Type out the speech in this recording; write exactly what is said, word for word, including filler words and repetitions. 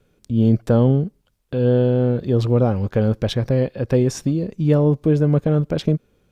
E então uh, eles guardaram a cana de pesca até, até esse dia, e ela depois deu uma cana de pesca